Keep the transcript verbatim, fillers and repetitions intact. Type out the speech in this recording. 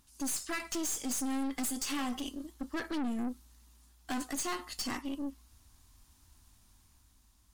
This practice is known as a tagging, a portmanteau of attack tagging.